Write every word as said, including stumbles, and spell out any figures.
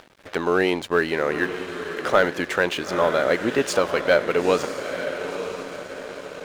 the Marines where, you know, you're climbing through trenches and all that. Like, we did stuff like that, but it wasn't